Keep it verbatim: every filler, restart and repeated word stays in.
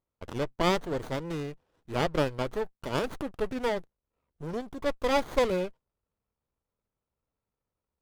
फाटल्या पांच वर्सांनी ह्या ब्रँडाच्यो कांयच कटकटी नात, म्हणून तुका त्रास जाले.